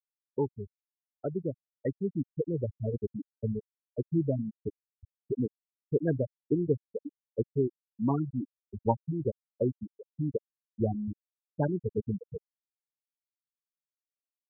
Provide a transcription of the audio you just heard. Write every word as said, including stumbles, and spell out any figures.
Okay. adiga ꯑꯩꯈꯣꯏꯒꯤ ꯈꯦꯠꯅꯕ ꯍꯥꯏꯔꯒꯗꯤ ꯑꯃꯨꯛ ꯑꯩꯈꯣꯏꯗ ꯈꯦꯠꯅꯩ ꯈꯦꯠꯅꯕ ꯏꯟꯗꯁꯇ ꯑꯩꯈꯣꯏ ꯃꯥꯒꯤ ꯋꯥꯈꯜꯒ ꯑꯩꯒꯤ ꯋꯥꯈꯜꯒ ꯌꯥꯝꯅ ꯆꯥꯟꯅꯗꯕꯒꯨꯝꯕ ꯇꯧꯏ